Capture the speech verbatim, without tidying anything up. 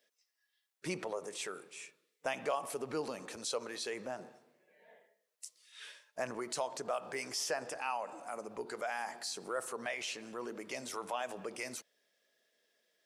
People of the church. Thank God for the building. Can somebody say amen? And we talked about being sent out, out of the book of Acts. Reformation really begins, revival begins